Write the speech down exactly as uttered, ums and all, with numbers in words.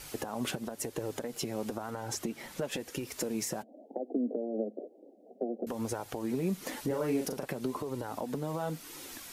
Je tá omša dvadsiateho tretieho dvanásteho za všetkých, ktorí sa takýmkoľvek spôsobom zapojili. Ďalej je to taká duchovná obnova.